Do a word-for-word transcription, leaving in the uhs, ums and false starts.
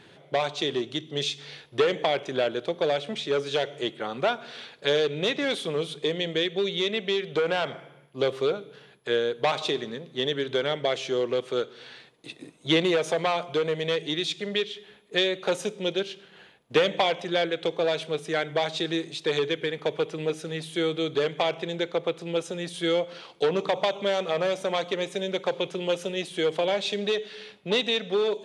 Bahçeli gitmiş, DEM partilerle tokalaşmış, yazacak ekranda. Ee, ne diyorsunuz Emin Bey? Bu yeni bir dönem lafı, e, Bahçeli'nin yeni bir dönem başlıyor lafı, yeni yasama dönemine ilişkin bir e, kasıt mıdır? DEM partilerle tokalaşması, yani Bahçeli işte H D P'nin kapatılmasını istiyordu, DEM Parti'nin de kapatılmasını istiyor, onu kapatmayan Anayasa Mahkemesi'nin de kapatılmasını istiyor falan. Şimdi nedir bu